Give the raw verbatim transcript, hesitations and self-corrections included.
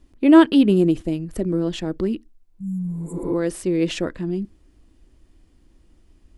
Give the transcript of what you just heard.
You're not eating anything, said Marilla sharply, or a serious shortcoming.